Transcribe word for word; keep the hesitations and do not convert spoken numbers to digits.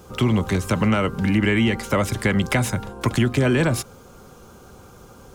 turno que estaba en una librería que estaba cerca de mi casa, porque yo quería leer.